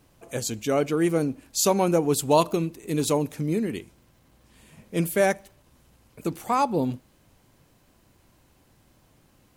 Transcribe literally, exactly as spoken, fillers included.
as a judge or even someone that was welcomed in his own community. In fact, the problem